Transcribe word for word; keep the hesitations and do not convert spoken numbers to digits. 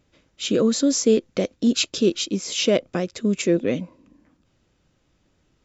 she also said that each cage is shared by two children